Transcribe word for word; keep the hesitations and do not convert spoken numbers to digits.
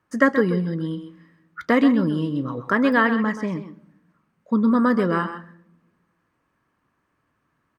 だというのに、二人の家にはお金がありません。このままでは、